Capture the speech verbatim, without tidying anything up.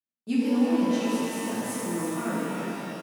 You can only achieve success through hard work.